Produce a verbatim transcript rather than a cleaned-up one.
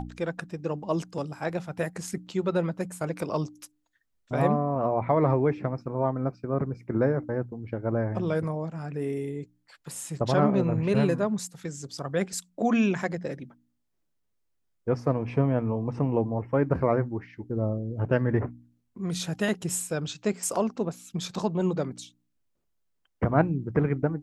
كده تضرب الت ولا حاجه فتعكس الكيو بدل ما تعكس عليك الالت. فاهم؟ اه، او احاول اهوشها مثلا، هو اعمل نفسي برمي سكلايه فهي تقوم مشغلاها يعني. الله ينور عليك. بس طب انا تشامبيون انا مش ميل ده فاهم مستفز بصراحه، بيعكس كل حاجه تقريبا. يا اسطى، انا مش فاهم يعني لو مثلا لو مالفايت دخل عليه بوشه كده هتعمل ايه؟ مش هتعكس مش هتعكس الته، بس مش هتاخد منه دامج. كمان بتلغي الدمج؟